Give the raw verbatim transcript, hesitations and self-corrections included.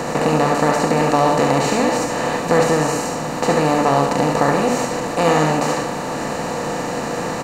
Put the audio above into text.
female for us to be involved in issues versus to be involved in parties. And